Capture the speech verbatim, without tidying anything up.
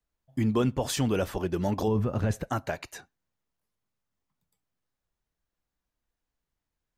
Une bonne portion de la forêt de mangrove reste intacte.